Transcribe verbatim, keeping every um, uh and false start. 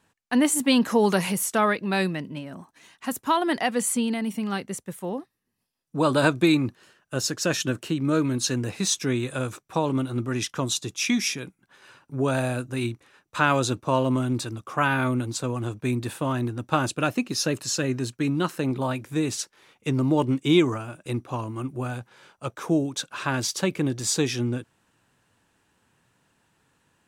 And this is being called a historic moment, Neil. Has Parliament ever seen anything like this before? Well, there have been a succession of key moments in the history of Parliament and the British Constitution where the powers of Parliament and the Crown and so on have been defined in the past. But I think it's safe to say there's been nothing like this in the modern era in Parliament where a court has taken a decision that